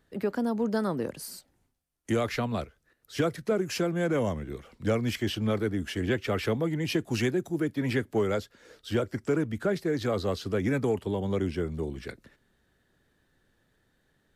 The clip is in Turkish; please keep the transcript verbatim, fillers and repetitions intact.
Gökhan Abur'dan alıyoruz. İyi akşamlar. Sıcaklıklar yükselmeye devam ediyor. Yarın iç kesimlerde de yükselecek. Çarşamba günü ise kuzeyde kuvvetlenecek Poyraz. Sıcaklıkları birkaç derece azalsa da yine de ortalamaları üzerinde olacak.